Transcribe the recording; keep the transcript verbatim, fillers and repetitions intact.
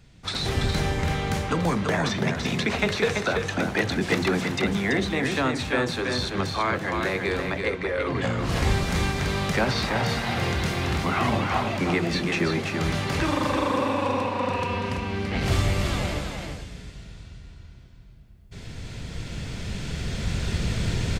No more embarrassing nicknames. We can't just stop doing bits we've been doing for ten years. My name's Sean Spencer. This is my partner, Lego, my ego. Gus, Gus, we're home. You can give me some chewy, chewy.